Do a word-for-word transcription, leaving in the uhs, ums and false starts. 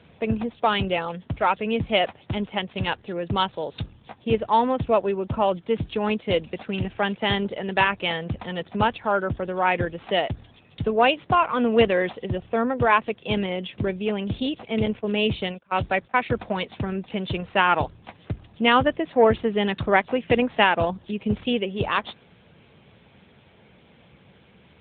his spine down, dropping his hip, and tensing up through his muscles. He is almost what we would call disjointed between the front end and the back end, and it's much harder for the rider to sit. The white spot on the withers is a thermographic image revealing heat and inflammation caused by pressure points from a pinching saddle. Now that this horse is in a correctly fitting saddle, you can see that he actually